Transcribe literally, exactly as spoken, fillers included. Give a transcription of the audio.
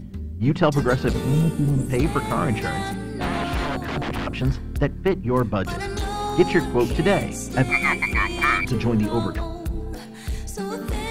You tell Progressive how much you want to pay for car insurance and options that fit your budget. Get your quote today at to join the over